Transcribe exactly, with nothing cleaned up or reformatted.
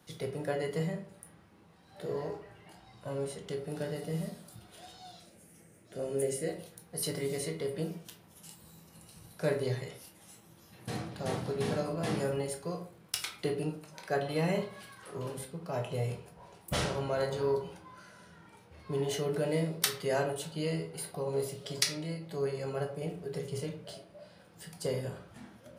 Tapping कर देते हैं। तो हम इसे टेपिंग कर देते हैं। तो हमने इसे अच्छे तरीके से टेपिंग कर दिया है। तो आपको दिख रहा होगा ये हमने इसको टेपिंग कर लिया है और इसको काट लिया है। तो हमारा जो मिनी शॉटगन है वो तैयार हो चुकी है। इसको हम ऐसे खींचेंगे तो ये हमारा पेन उधर की साइड फिट जाएगा।